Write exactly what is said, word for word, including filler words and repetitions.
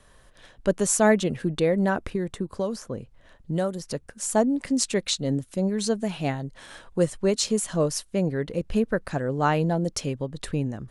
But the sergeant, who dared not peer too closely, noticed a sudden constriction in the fingers of the hand with which his host fingered a paper cutter lying on the table between them.